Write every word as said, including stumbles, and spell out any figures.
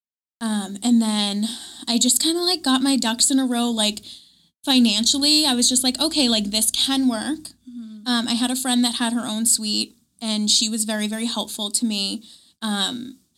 Um, and then I just kind of like got my ducks in a row, like financially. I was just like, okay, like this can work. Mm-hmm. Um, I had a friend that had her own suite and she was very, very helpful to me. Um,